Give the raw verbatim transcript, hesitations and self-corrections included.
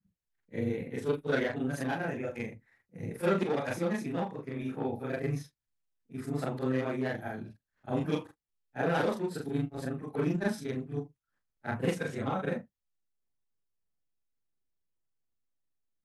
Eh, estuve por allá como una semana debido a que eh, fueron tipo vacaciones y no, porque mi hijo juega tenis. Y fuimos a un torneo ahí al, al, a un club. A dos clubes, estuvimos en un club Colindas y en un club Apresta se llamaba, ¿eh?